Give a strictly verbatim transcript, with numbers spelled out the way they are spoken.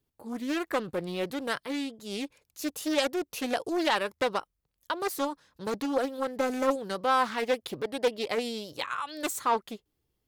Courier company ꯑꯗꯨꯅ ꯑꯩꯒꯤ ꯆꯤꯊꯤ ꯑꯗꯨ ꯊꯤꯜꯂꯛꯎ ꯌꯥꯔꯛꯇꯕ ꯑꯃꯁꯨꯡ ꯃꯗꯨ ꯑꯩꯉꯣꯟꯗ ꯂꯧꯅꯕ ꯍꯥꯏꯔꯛꯈꯤꯕꯗꯨꯗꯒꯤ ꯑꯩ ꯌꯥꯝꯅ ꯁꯥꯎꯈꯤ꯫